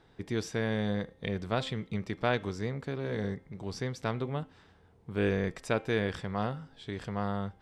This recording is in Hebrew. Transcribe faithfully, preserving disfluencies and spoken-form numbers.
הייתי עושה דבש עם, עם טיפה אגוזים כאלה, גרוסים, סתם דוגמה, וקצת חמה, שהיא חמה